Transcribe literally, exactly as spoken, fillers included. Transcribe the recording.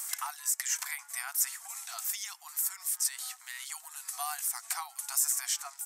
Alles gesprengt. Der hat sich hundertvierundfünfzig Millionen Mal verkauft. Das ist der Stand.